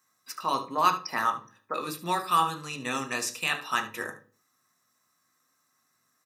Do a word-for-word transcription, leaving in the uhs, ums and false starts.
was called Locktown, but was more commonly known as Camp Hunter.